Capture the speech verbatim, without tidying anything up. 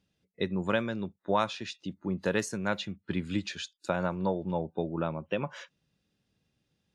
едновременно плашещ и по интересен начин привличащ. Това е една много, много по-голяма тема.